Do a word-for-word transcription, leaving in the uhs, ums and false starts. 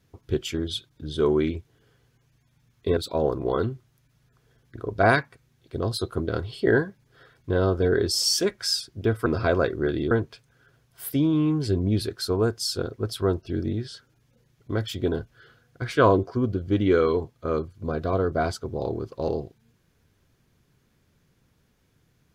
pictures, Zoe, amps all in one. Go back. You can also come down here. Now there is six different the highlight really different themes and music. So let's uh, let's run through these. I'm actually gonna actually I'll include the video of my daughter basketball with all